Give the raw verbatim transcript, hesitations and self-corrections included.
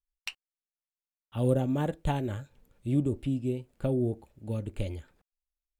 Aora mar Tana yudo pige kawuok god Kenya.